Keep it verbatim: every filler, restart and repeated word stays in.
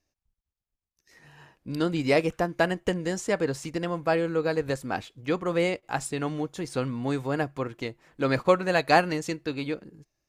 No diría que están tan en tendencia, pero sí tenemos varios locales de Smash. Yo probé hace no mucho y son muy buenas porque lo mejor de la carne, siento que yo,